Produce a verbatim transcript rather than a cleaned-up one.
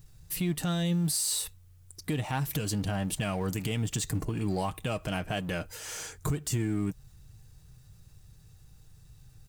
a few times, a good half dozen times now, where the game is just completely locked up and I've had to quit to